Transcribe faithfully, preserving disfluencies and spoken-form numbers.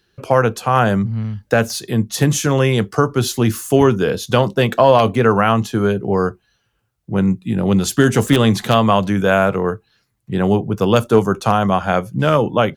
part of time mm-hmm. that's intentionally and purposely for this. Don't think, oh, I'll get around to it, or when, you know, when the spiritual feelings come, I'll do that, or, you know, with the leftover time I'll have. No, like